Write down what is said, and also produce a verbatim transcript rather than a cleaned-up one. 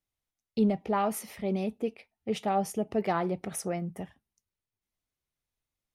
In applaus frenetic ei staus la pagaglia persuenter.